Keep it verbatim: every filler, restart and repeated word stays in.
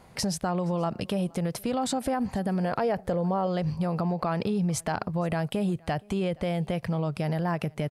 tuhatyhdeksänsataaluvulla kehittynyt filosofia tai tämmöinen ajattelumalli, jonka mukaan ihmistä voidaan kehittää tieteen, teknologian ja lääketieteen